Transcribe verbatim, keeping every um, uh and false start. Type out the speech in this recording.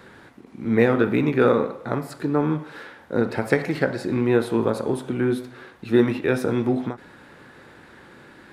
mehr oder weniger ernst genommen. Äh, tatsächlich hat es in mir so was ausgelöst, ich will mich erst an ein Buch machen.